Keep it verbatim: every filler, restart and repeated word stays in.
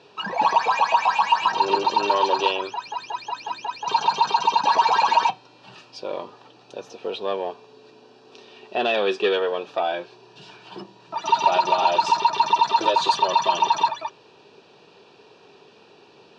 in normal game. So that's the first level. And I always give everyone five, five lives, because that's just more fun.